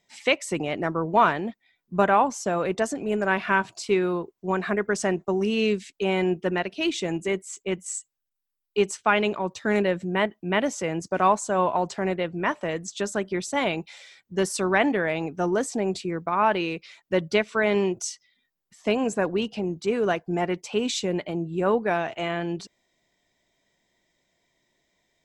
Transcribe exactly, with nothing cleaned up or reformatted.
fixing it, number one, but also it doesn't mean that I have to one hundred percent believe in the medications. It's, it's, it's finding alternative med- medicines, but also alternative methods, just like you're saying, the surrendering, the listening to your body, the different things that we can do, like meditation and yoga and